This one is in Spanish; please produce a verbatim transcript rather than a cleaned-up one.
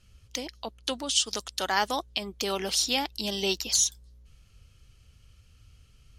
Obtuvo su doctorado en teología y en leyes.